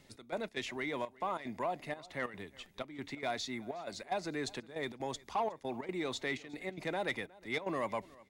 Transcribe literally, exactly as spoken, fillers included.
is the beneficiary of a fine broadcast heritage. W T I C was, as it is today, the most powerful radio station in Connecticut, the owner of a